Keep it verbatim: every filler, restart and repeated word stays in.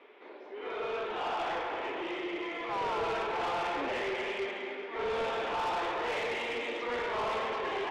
Good night, ladies. Good night, ladies. Good night, ladies. We're going to